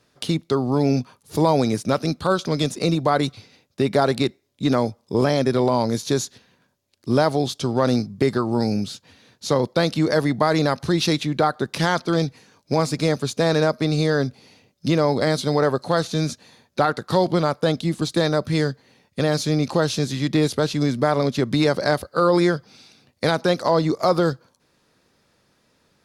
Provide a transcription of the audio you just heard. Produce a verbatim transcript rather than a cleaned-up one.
keep the room flowing. It's nothing personal against anybody. They got to get, you know, landed along. It's just levels to running bigger rooms. So thank you, everybody. And I appreciate you, Doctor Catherine, once again for standing up in here and, you know, answering whatever questions. Doctor Copeland, I thank you for standing up here and answering any questions that you did, especially when you was battling with your B F F earlier. And I thank all you other